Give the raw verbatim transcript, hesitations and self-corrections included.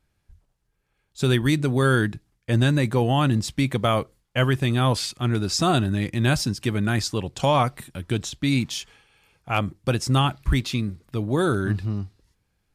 So they read the word, and then they go on and speak about everything else under the sun, and they, in essence, give a nice little talk, a good speech, um, but it's not preaching the word. Mm-hmm.